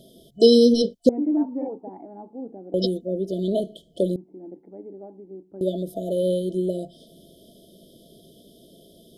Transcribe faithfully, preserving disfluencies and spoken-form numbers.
E che anche questa cosa è una cosa per venire, capito? Non è tutto l'insieme, perché poi ti ricordi che poi dobbiamo fare il